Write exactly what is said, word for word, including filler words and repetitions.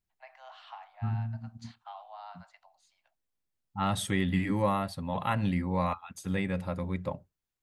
那个海啊、那个潮啊那些东西的。啊，水流啊，什么暗流啊之类的，他都会懂。